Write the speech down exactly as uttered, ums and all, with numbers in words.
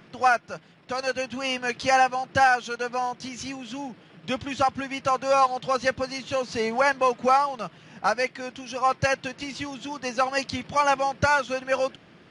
Droite, Tonne de Twim qui a l'avantage devant Tizi Ouzou. De plus en plus vite en dehors, en troisième position, c'est Wembo Crown. Avec euh, toujours en tête Tizi Ouzou désormais qui prend l'avantage, le numéro